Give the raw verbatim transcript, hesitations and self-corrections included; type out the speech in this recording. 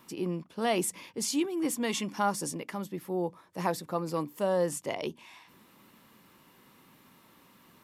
in place. Assuming this motion passes and it comes before the House of Commons on Thursday,